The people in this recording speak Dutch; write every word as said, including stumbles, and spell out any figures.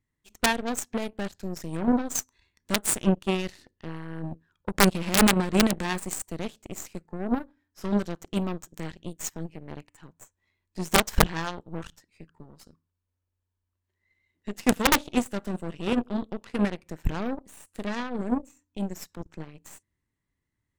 Zichtbaar was blijkbaar toen ze jong was, dat ze een keer uh, op een geheime marinebasis terecht is gekomen, zonder dat iemand daar iets van gemerkt had. Dus dat verhaal wordt gekozen. Het gevolg is dat een voorheen onopgemerkte vrouw stralend in de spotlight